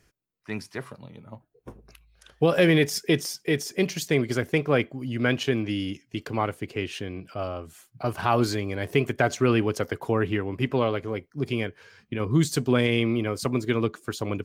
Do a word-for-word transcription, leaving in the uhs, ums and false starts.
things differently, you know? Well, I mean, it's it's it's interesting because I think, like you mentioned, the the commodification of of housing, and I think that that's really what's at the core here. When people are like like looking at, you know, who's to blame, you know, someone's going to look for someone to